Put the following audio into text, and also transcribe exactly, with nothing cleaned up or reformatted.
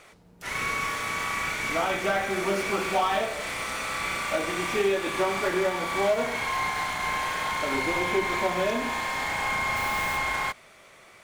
Not exactly whisper quiet. As you can see at the jump right here on the floor. Have the Zilla Trooper come in.